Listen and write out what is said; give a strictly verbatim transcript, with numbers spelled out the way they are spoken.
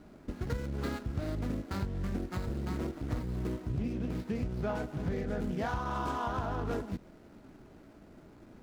Liebe steht seit vielen Jahren.